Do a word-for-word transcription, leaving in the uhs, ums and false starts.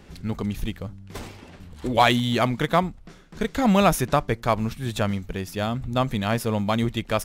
Nu că mi-e frică. Uai, am, cred că am... Cred că am ăla setat pe cap, nu știu de ce am impresia. Dar în fine, hai să luăm banii. Uite, casca